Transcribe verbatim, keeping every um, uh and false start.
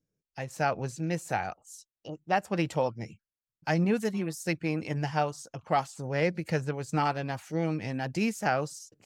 I saw it was missiles. That's what he told me. I knew that he was sleeping in the house across the way because there was not enough room in Adi's house